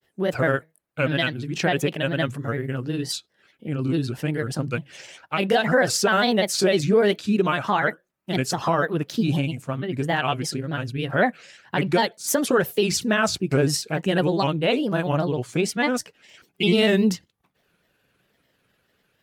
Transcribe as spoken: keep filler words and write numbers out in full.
with her M and M's. If you try to take an M and M from her, you're going to lose. You're going to lose a finger or something. I got her a sign that says, "You're the key to my heart." And it's a heart with a key hanging from it, because that obviously reminds me of her. I got some sort of face mask, because at the end of a long day, you might want a little face mask. And